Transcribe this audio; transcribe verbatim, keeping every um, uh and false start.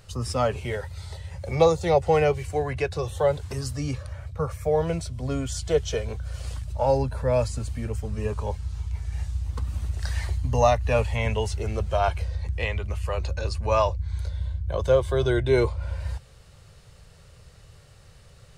to the side here. Another thing I'll point out before we get to the front is the Performance Blue stitching all across this beautiful vehicle. Blacked out handles in the back and in the front as well. Now, without further ado,